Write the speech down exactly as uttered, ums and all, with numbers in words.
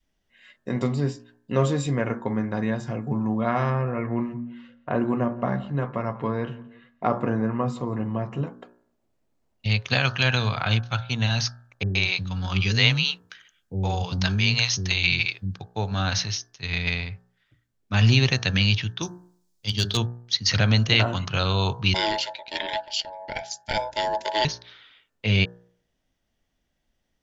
Entonces, no sé si me recomendarías algún lugar, algún, alguna página para poder aprender más sobre MATLAB. Eh, claro, claro, hay páginas eh, como Udemy o también este un poco más este más libre también en YouTube. En YouTube, sinceramente, he Ah, encontrado videos que creo que son bastante útiles. Eh,